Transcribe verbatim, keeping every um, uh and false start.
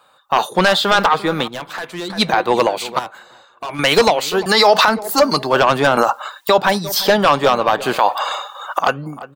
啊，湖南师范大学每年派出去一百多个老师班，啊，每个老师那要判这么多张卷子，要判一千张卷子吧，至少。啊，